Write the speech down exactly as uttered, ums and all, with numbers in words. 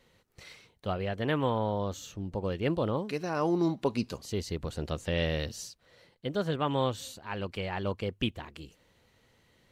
Todavía tenemos un poco de tiempo, ¿no? Queda aún un poquito. Sí, sí, pues entonces... Entonces vamos a lo que, a lo que pita aquí.